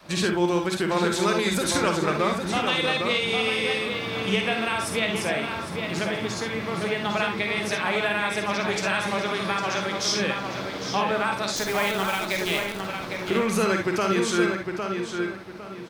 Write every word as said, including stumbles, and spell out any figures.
Dzisiaj było to wyśpiewane przynajmniej ze trzy razy, prawda? No najlepiej jeden raz więcej, żebyśmy strzeli po prostu jedną bramkę więcej. A ile razy? Może być raz, może być dwa, może być trzy. Oby Warta strzeliła jedną bramkę mniej. Król Zenek, pytanie czy...